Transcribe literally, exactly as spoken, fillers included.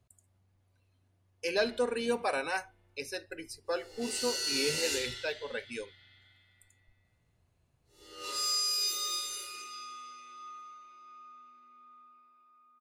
El Alto río Paraná es el principal curso y eje de esta ecorregión.